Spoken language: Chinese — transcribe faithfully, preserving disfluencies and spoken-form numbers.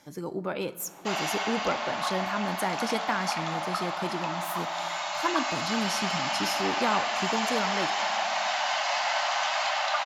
这个 Uber Eats 或者是 Uber 本身，他们在这些大型的这些科技公司，他们本身的系统其实要提供这样类